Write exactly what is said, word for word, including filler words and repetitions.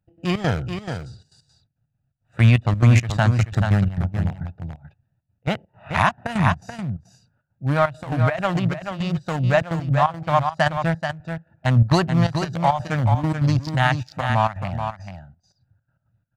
is, is for you to lose your sense of communion with the Lord. It happens. We are so readily deceived, so readily knocked off center, and goodness is often rudely snatched from our hands.